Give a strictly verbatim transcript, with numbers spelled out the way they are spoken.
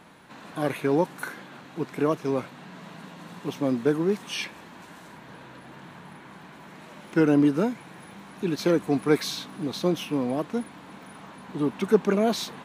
археолог, откривателя Османбегович, пирамида или целият комплекс на Слънцето на Луната. До тук при нас